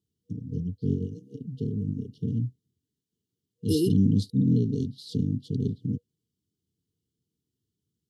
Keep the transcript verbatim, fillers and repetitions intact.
E